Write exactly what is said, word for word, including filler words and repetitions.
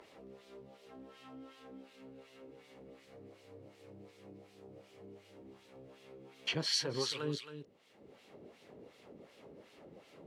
Čas se rozlétl.